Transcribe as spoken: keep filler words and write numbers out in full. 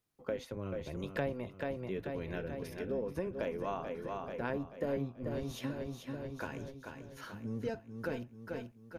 紹介してもらうのがにかいめっていうところになるんですけど、前回はだいたいにひゃっかいさんびゃっかい